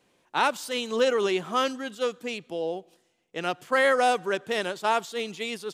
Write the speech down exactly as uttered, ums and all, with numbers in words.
I've seen literally hundreds of people in a prayer of repentance. I've seen Jesus